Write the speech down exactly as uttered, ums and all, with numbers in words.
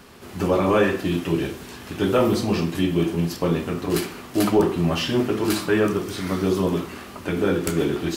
дворовая территория. И тогда мы сможем требовать муниципальный контроль уборки машин, которые стоят, допустим, на газонах, и так далее, и так далее. То есть